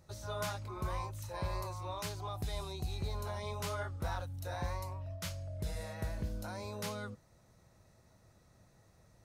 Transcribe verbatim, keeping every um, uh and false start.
so I can maintain. As long as my family eating, I ain't worried about a thing. Yeah, I ain't worried.